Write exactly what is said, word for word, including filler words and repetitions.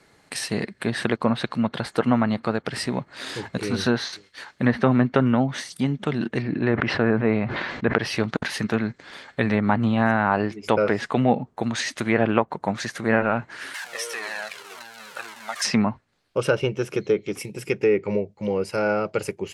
que se, que se le conoce como trastorno maníaco depresivo. Ok. Entonces, en este momento no siento el, el episodio de depresión, pero siento el, el de manía al tope. Es Estás, como, como si estuviera loco, como si estuviera este, al al máximo. o sea, sientes que te, que sientes que te, como, como esa persecución